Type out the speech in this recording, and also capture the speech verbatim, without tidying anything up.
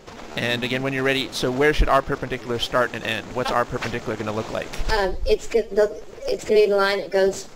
And again, when you're ready, so where should our perpendicular start and end? What's our perpendicular going to look like? Um, it's good. The, it's going to be the line that goes